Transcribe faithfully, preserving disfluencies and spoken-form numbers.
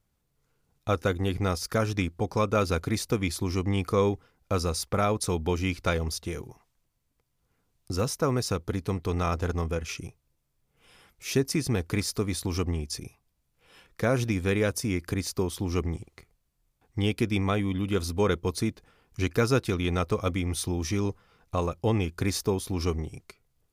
A tak nech nás každý pokladá za Kristových služobníkov a za správcov Božích tajomstiev. Zastavme sa pri tomto nádhernom verši. Všetci sme Kristovi služobníci. Každý veriaci je Kristov služobník. Niekedy majú ľudia v zbore pocit, že kazateľ je na to, aby im slúžil, ale on je Kristov služobník.